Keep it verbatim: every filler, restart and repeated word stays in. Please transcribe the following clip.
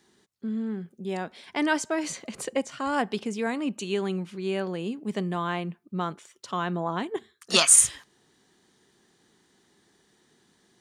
Mm, yeah. And I suppose it's it's hard because you're only dealing really with a nine-month timeline. Yes.